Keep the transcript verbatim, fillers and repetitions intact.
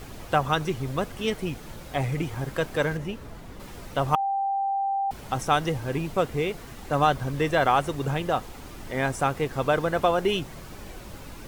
तव्हांजी हिम्मत कीअं थी अहिड़ी हरकत करण जी? तव्हां असांजे हरीफ़ खे तव्हां धंधे जा राज़ ॿुधाईंदा ऐं असांखे ख़बर बि न पवंदी।